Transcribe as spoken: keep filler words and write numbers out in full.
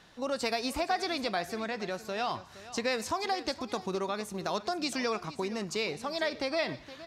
으로 제가 이 세 가지를 이제 말씀을 해드렸어요. 지금 성일하이텍부터 보도록 하겠습니다. 어떤 기술력을 갖고 있는지. 성일하이텍은